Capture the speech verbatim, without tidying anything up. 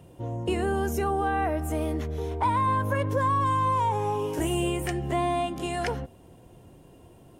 Use your words in every place. Please and thank you.